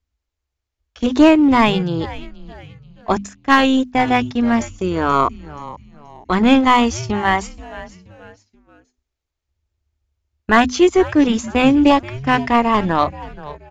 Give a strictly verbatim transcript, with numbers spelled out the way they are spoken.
期限内にお使いいただきますようお願いします。まちづくり戦略課からの